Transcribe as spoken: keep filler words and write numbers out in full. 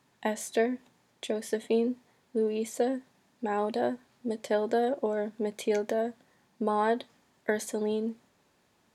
Esther, Josephine, Louisa, Mauda, Matilda or Matilda, Maud, Ursuline,